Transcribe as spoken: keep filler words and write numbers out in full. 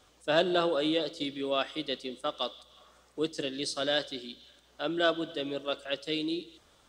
فهل له أن يأتي بواحدة فقط وترا لصلاته أم لا بد من ركعتين